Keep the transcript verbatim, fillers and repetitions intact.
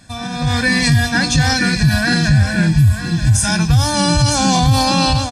نکرده سردار